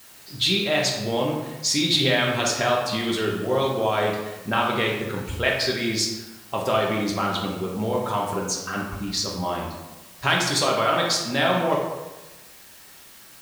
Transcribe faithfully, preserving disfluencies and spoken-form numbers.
G S one C G M has helped users worldwide navigate the complexities of diabetes management with more confidence and peace of mind. Thanks to Cybionics, now more